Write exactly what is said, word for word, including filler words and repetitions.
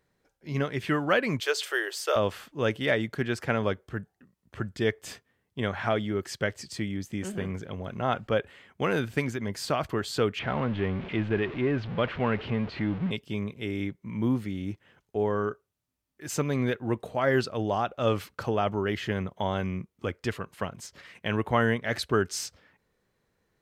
You know, if you're writing just for yourself, like, yeah, you could just kind of like pre- predict, you know, how you expect to use these mm-hmm. things and whatnot. But one of the things that makes software so challenging is that it is much more akin to making a movie or something that requires a lot of collaboration on like different fronts and requiring experts